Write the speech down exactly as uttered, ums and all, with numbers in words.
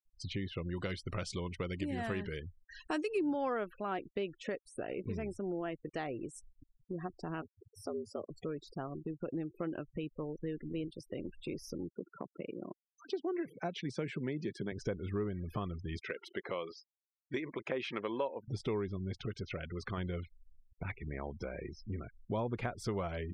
to choose from, you'll go to the press launch where they give yeah. you a freebie. I'm thinking more of like big trips though. If you're mm. taking someone away for days, you have to have some sort of story to tell and be putting in front of people who can be interesting, produce some good copy. Or... I just wonder if actually social media to an extent has ruined the fun of these trips, because the implication of a lot of the stories on this Twitter thread was kind of, back in the old days, you know, while the cat's away,